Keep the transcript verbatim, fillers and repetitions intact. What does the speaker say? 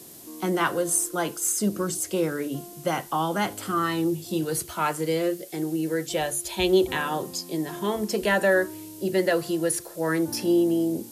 And that was like super scary that all that time he was positive and we were just hanging out in the home together, even though he was quarantining